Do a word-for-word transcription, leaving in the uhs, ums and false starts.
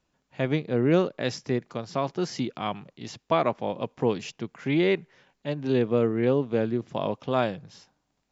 Having a real estate consultancy arm is part of our approach to create and deliver real value for our clients.